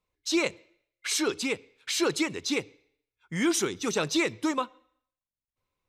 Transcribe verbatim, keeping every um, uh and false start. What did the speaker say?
箭，射箭，射箭的箭，雨水就像箭，对吗？